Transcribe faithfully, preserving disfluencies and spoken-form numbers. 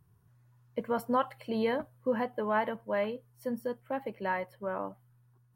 It was not clear who had the right-of-way since the traffic lights were off.